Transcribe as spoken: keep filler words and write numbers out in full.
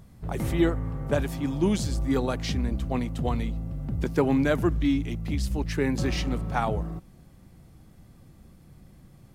I fear that if he loses the election in twenty twenty, that there will never be a peaceful transition of power.